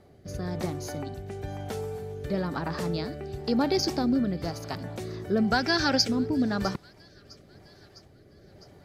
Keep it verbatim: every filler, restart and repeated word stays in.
dan seni. Dalam arahannya, Imade Sutomo menegaskan, lembaga harus mampu menambah